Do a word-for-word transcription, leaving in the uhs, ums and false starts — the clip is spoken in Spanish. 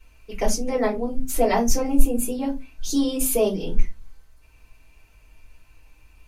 La publicación del álbum se lanzó el sencillo "He Is Sailing".